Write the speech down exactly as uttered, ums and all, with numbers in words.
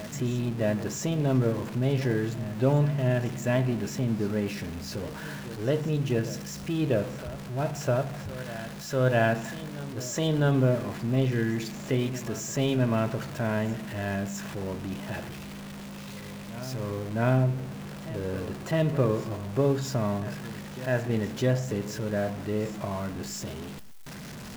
See that the same number of measures don't have exactly the same duration. So let me just speed up WhatsApp so that the same number of measures takes the same amount of time as for Be Happy. So now the, the tempo of both songs has been adjusted so that they are the same.